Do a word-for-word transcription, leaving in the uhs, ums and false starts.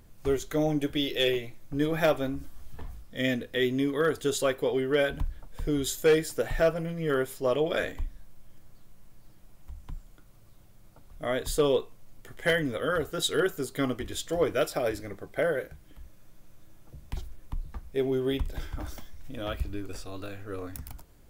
there's going to be a new heaven and a new earth, just like what we read, whose face the heaven and the earth fled away. Alright, so preparing the earth, this earth is going to be destroyed. That's how he's going to prepare it. If we read, you know, I could do this all day, really.